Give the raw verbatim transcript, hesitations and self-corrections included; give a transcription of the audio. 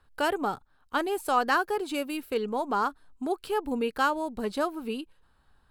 કર્મ અને સોદાગર જેવી ફિલ્મોમાં મુખ્ય ભૂમિકાઓ ભજવવી